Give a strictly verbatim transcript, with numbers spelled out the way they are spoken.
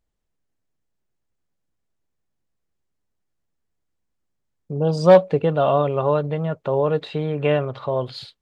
بالظبط كده، اه اللي هو الدنيا اتطورت فيه جامد خالص.